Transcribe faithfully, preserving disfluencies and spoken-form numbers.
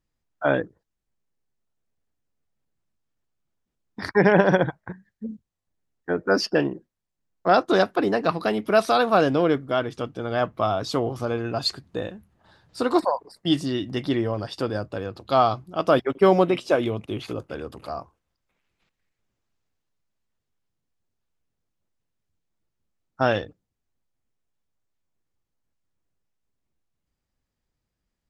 はい。いや確かに。まああと、やっぱりなんか他にプラスアルファで能力がある人っていうのがやっぱ重宝されるらしくって、それこそスピーチできるような人であったりだとか、あとは余興もできちゃうよっていう人だったりだとか、はい。